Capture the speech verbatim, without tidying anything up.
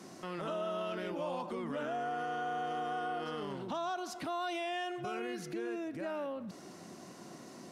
Honey, walk around. Hot as cayenne, but it's good, God.